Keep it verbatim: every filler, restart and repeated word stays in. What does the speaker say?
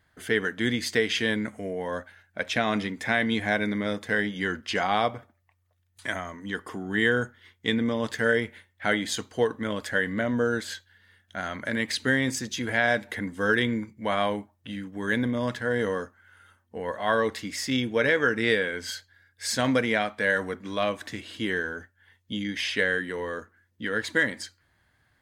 favorite duty station or a challenging time you had in the military, your job, um, your career in the military, how you support military members, um, an experience that you had converting while you were in the military or or R O T C, whatever it is. Somebody out there would love to hear you share your your experience.